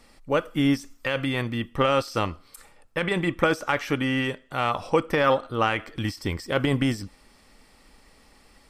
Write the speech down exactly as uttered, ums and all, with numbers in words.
What is Airbnb Plus? Um, Airbnb Plus actually uh, hotel-like listings. Airbnb is